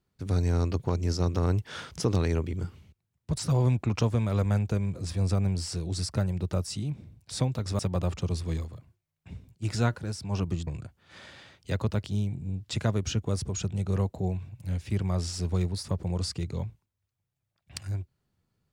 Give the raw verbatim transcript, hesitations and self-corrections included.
wykonywania dokładnie zadań. Co dalej robimy? Podstawowym, kluczowym elementem związanym z uzyskaniem dotacji są tak zwane badawczo-rozwojowe. Ich zakres może być duży. Jako taki ciekawy przykład z poprzedniego roku firma z województwa pomorskiego